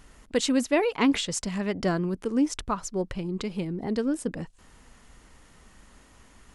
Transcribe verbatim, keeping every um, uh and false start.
but she was very anxious to have it done with the least possible pain to him and Elizabeth.